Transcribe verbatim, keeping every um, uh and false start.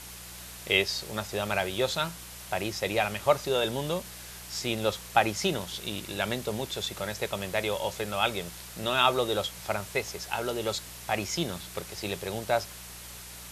Es una ciudad maravillosa. París sería la mejor ciudad del mundo sin los parisinos, y lamento mucho si con este comentario ofendo a alguien. No hablo de los franceses, hablo de los parisinos, porque si le preguntas